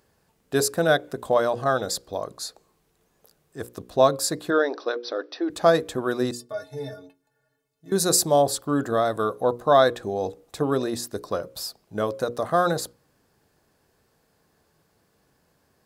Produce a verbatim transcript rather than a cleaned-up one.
Disconnect the coil harness plugs. If the plug securing clips are too tight to release by hand, use a small screwdriver or pry tool to release the clips. Note that the harness